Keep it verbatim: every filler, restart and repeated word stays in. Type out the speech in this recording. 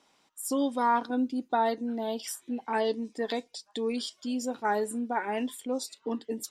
So waren die beiden nächsten Alben direkt durch diese Reisen beeinflusst und inspiriert.